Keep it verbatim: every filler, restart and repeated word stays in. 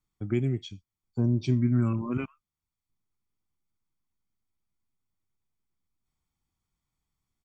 Benim için. Senin için bilmiyorum öyle mi?